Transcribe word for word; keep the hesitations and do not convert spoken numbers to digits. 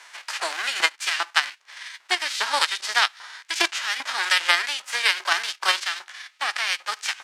苦命的加班。那个时候我就知道，那些传统的人力资源管理规章大概都讲